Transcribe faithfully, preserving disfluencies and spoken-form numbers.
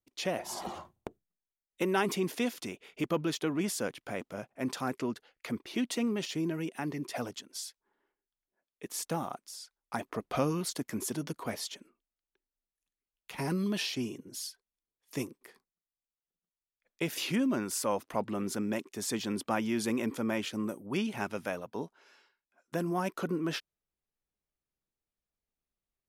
chess. In nineteen fifty, he published a research paper entitled Computing Machinery and Intelligence. It starts, I propose to consider the question, can machines think? If humans solve problems and make decisions by using information that we have available, then why couldn't machines?